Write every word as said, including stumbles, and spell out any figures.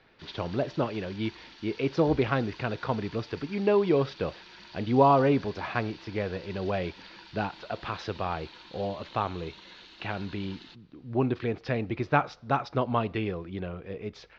Tom, let's not, you know, you, you it's all behind this kind of comedy bluster, but you know your stuff, and you are able to hang it together in a way that a passerby or a family can be wonderfully entertained, because that's that's not my deal, you know. It's